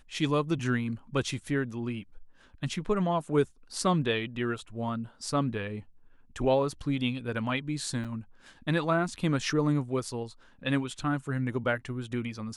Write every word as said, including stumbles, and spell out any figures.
She loved the dream, but she feared the leap, and she put him off with, "Someday, dearest one, someday," to all his pleading that it might be soon, and at last came a shrilling of whistles, and it was time for him to go back to his duties on the